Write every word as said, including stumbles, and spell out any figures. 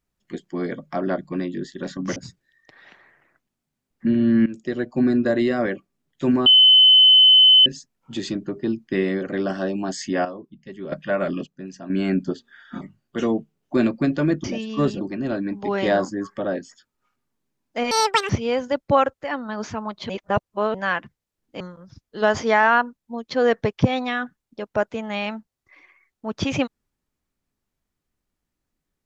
pues poder hablar con ellos y resolverlas. Mm, te recomendaría, a ver, toma, yo siento que el té relaja demasiado y te ayuda a aclarar los pensamientos, pero bueno, cuéntame tú las cosas, Sí, tú generalmente qué bueno, haces para esto. eh, bueno, si es deporte, a mí me gusta mucho ir a patinar. Em, lo hacía mucho de pequeña, yo patiné muchísimo